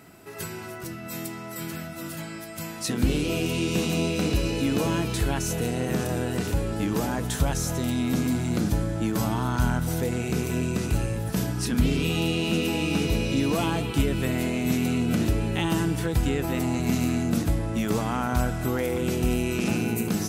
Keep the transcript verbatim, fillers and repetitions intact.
To me, you are trusted, you are trusting, you are faith. To me, you are giving and forgiving, you are grace.